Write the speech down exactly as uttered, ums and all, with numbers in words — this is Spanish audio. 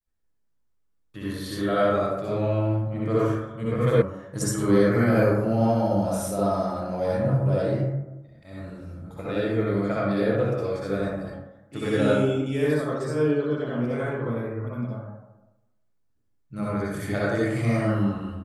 Sí, sí, sí, la verdad, todo muy, prof- muy profesor. Estuve primero como hasta noveno, por ahí, en un colegio, luego cambié, pero todo excelente. ¿Tú qué tal? Y, y eso, ¿a qué se debió que te cambiaras de colegio? Cuéntame. No, pues fíjate que, mm,